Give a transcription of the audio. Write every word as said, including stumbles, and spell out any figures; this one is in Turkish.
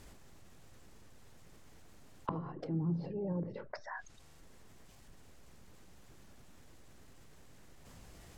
Ah, Cemal Süreya da çok güzel.